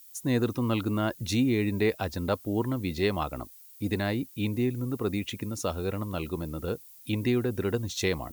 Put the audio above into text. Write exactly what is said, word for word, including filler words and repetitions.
നേതൃത്വം നൽകുന്ന ജി ഏഴിന്റെ അജണ്ട പൂർണ്ണ വിജയമാകണം. ഇതിനായി ഇന്ത്യയിൽ നിന്ന് പ്രതീക്ഷിക്കുന്ന സഹകരണം നൽകുമെന്നത് ഇന്ത്യയുടെ ദൃഢനിശ്ചയമാണ്.